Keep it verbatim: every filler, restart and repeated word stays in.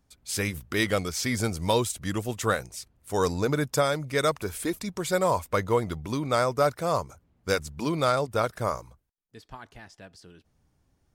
Save big on the season's most beautiful trends. For a limited time, get up to fifty percent off by going to Blue Nile dot com. That's Blue Nile dot com. This podcast episode is